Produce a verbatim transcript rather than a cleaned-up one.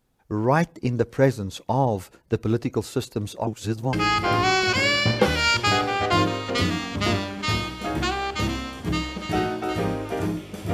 right in the presence of the political systems of Zidwan.